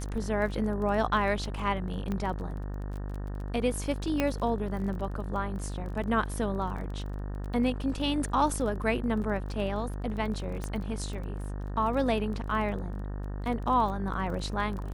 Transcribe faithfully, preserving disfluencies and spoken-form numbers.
texts preserved in the Royal Irish Academy in Dublin. It is fifty years older than the Book of Leinster, but not so large, and it contains also a great number of tales, adventures, and histories, all relating to Ireland, and all in the Irish language.